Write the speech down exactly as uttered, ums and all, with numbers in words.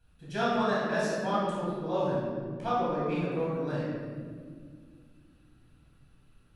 To jump on that mess of farm tools below him would probably mean a broken leg.